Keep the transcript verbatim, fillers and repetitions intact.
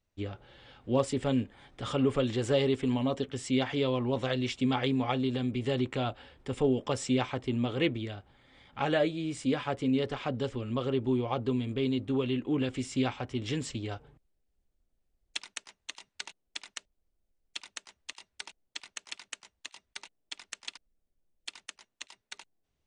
واصفا تخلف الجزائر في المناطق السياحية والوضع الاجتماعي، معللا بذلك تفوق السياحة المغربية. على أي سياحة يتحدث؟ المغرب يعد من بين الدول الأولى في السياحة الجنسية.